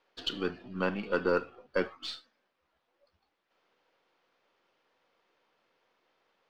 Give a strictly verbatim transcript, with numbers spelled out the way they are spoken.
with many other acts.